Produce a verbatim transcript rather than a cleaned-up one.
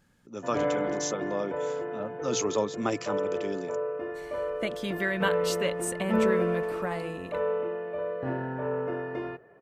The voter turnout is so low, uh, those results may come in a bit earlier. Thank you very much. That's Andrew McRae.